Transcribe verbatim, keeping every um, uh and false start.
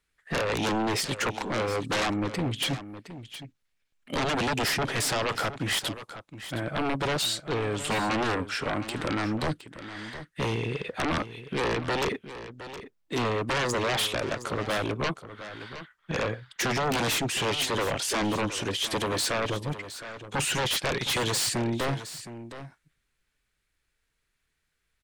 e, yeni nesli çok e, beğenmediğim için onu bile düşünüp hesaba katmıştım. E, ama biraz e, zorlanıyorum şu anki dönemde. E, ama e, böyle e, biraz da yaşla alakalı galiba. E, çocuğun gelişim süreçleri var, sendrom süreçleri vesaire var. Bu süreçler içerisinde